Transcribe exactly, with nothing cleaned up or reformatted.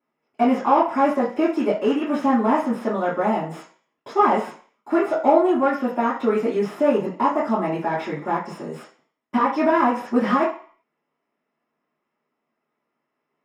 and is all priced at fifty to eighty percent less than similar brands. Plus, Quince only works with factories that use safe and ethical manufacturing practices. Pack your bags with high